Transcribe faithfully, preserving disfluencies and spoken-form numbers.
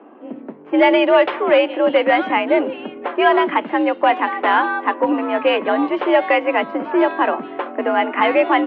지난해 일월 투레이트로 데뷔한 샤이는 뛰어난 가창력과 작사, 작곡 능력에 연주 실력까지 갖춘 실력파로 그동안 가요계 관